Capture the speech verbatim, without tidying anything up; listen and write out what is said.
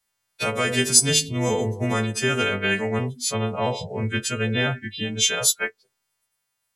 Dabei geht es nicht nur um humanitäre Erwägungen, sondern auch um veterinär-hygienische Aspekte.